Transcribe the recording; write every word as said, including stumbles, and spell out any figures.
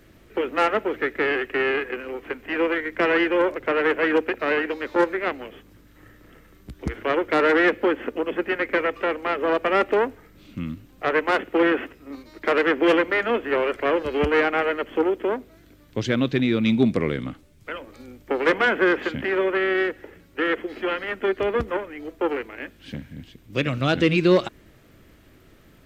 Pues nada, pues que, que, que en el sentido de que cada, ido, cada vez ha ido, ha ido mejor, digamos. Porque claro, cada vez pues uno se tiene que adaptar más al aparato. Mm. Además, pues cada vez duele menos y ahora, claro, no duele a nada en absoluto. O sea, no ha tenido ningún problema. Bueno, problemas en el sentido sí. de, de funcionamiento y todo, no, ningún problema, ¿eh? Sí, sí. Bueno, no ha tenido...